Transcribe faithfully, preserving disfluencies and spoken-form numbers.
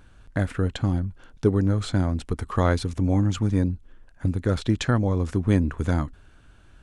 After a time there were no sounds but the cries of the mourners within and the gusty turmoil of the wind without.